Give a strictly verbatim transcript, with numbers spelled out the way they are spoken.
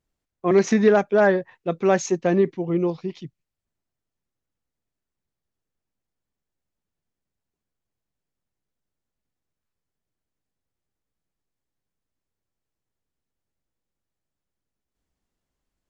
On a cédé la place, la place cette année pour une autre équipe.